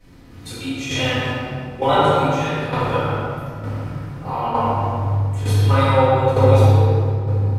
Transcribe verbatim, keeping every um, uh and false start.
to each end, one to each end, kind of um, just plain old